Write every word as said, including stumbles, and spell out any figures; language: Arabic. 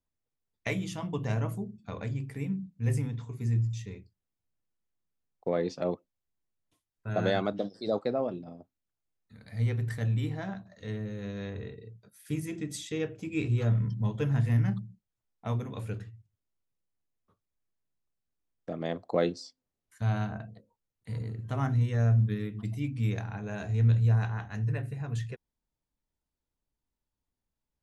اي شامبو تعرفه او اي كريم لازم يدخل فيه زبدة الشيا. كويس أوي. طب هي مادة مفيدة وكده ولا؟ فهي بتخليها آه، في زبدة الشيا بتيجي هي موطنها غانا او جنوب افريقيا. تمام كويس. ف آه، طبعا هي ب- بتيجي على هي هي ع- عندنا فيها مشكلة